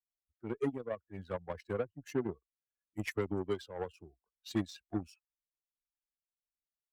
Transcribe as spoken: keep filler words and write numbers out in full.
Böyle Ege ve Akdeniz'den başlayarak yükseliyor. İç ve doğuda ise hava soğuk. Sis, buz.